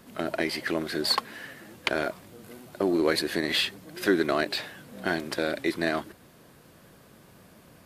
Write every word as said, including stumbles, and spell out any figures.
uh, eighty kilometres uh, all the way to the finish through the night, and uh, is now